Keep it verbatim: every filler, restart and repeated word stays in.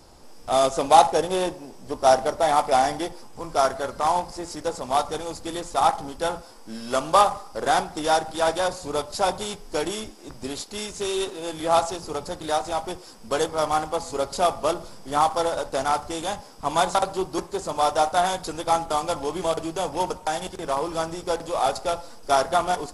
संवाद करेंगे। जो कार्यकर्ता यहाँ पे आएंगे उन कार्यकर्ताओं से सीधा संवाद करेंगे। उसके लिए साठ मीटर लंबा रैंप तैयार किया गया। सुरक्षा की कड़ी दृष्टि से लिहाज से सुरक्षा के लिहाज से यहाँ पे बड़े पैमाने पर सुरक्षा बल यहाँ पर तैनात किए गए। हमारे साथ जो दुर्ग के संवाददाता हैं चंद्रकांत डांगर वो भी मौजूद है। वो बताएंगे कि राहुल गांधी का जो आज का कार्यक्रम है